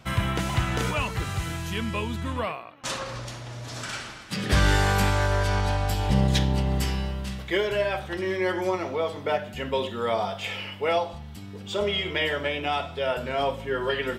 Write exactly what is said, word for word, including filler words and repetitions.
Welcome to Jimbo's Garage. Good afternoon, everyone, and welcome back to Jimbo's Garage. Well, some of you may or may not uh, know, if you're a regular